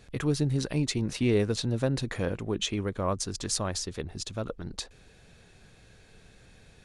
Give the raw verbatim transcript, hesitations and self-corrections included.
It was in his eighteenth year that an event occurred which he regards as decisive in his development.